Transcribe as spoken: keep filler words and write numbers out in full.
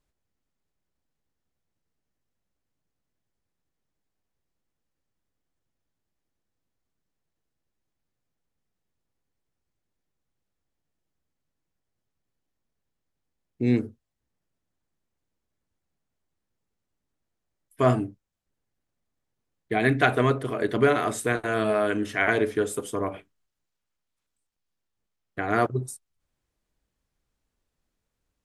امم. فاهم. يعني انت اعتمدت خ- طب انا اصلا أنا مش عارف يا اسطى بصراحه. يعني انا بص.